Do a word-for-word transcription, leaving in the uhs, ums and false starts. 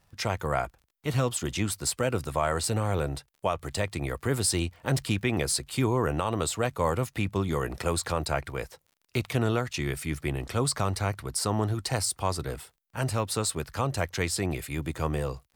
Tracker app. It helps reduce the spread of the virus in Ireland, while protecting your privacy and keeping a secure, anonymous record of people you're in close contact with. It can alert you if you've been in close contact with someone who tests positive, and helps us with contact tracing if you become ill.